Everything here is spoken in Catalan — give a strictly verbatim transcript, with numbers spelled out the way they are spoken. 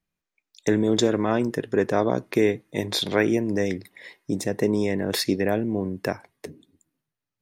El meu germà interpretava que ens rèiem d'ell, i ja tenien el sidral muntat.